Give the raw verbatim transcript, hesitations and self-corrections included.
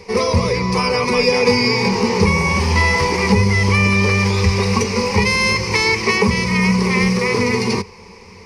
Roy para Mayarín.